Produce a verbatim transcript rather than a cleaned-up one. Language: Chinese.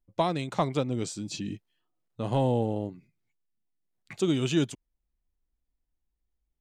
八年抗战那个时期，然后这个游戏的主